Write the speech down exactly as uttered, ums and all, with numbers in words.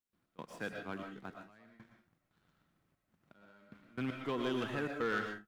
dot set value at time. Um, then we've got a little helper